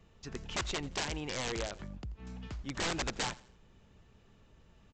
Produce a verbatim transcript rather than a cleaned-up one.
to the kitchen dining area. You go into the back